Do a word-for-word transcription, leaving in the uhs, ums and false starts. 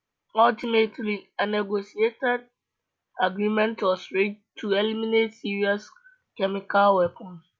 Ultimately, a negotiated agreement was reached to eliminate serious chemical weapons.